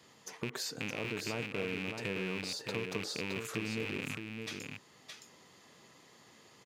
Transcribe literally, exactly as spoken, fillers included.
Books and other library materials totals over three million.